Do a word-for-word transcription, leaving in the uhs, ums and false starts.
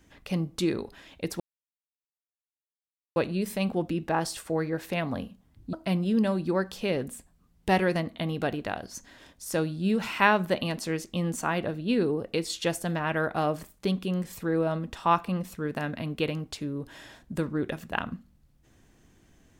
can do. It's what you think will be best for your family. And you know your kids better than anybody does. So you have the answers inside of you. It's just a matter of thinking through them, talking through them, and getting to the root of them.